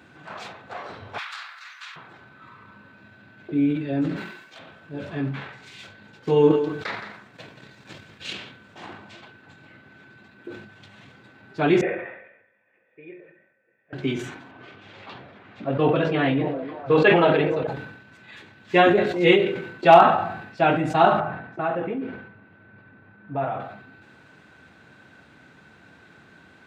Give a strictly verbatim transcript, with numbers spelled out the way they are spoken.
P M M. तो चालीस तीस दो प्लस यहाँ आएंगे, दो से गुणा करेंगे सब। क्या आ गया? एक चार, चार तीन सात, सात तीन बारह।